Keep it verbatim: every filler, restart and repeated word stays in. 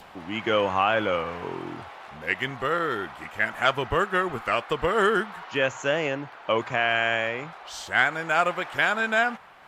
We go high-low. Megan Berg. You can't have a burger without the Berg. Just saying. Okay. Shannon out of a cannon and...